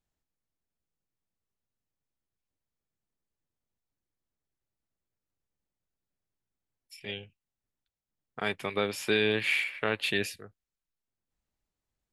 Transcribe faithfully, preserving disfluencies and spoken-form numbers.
Sim. Ah, então deve ser chatíssimo.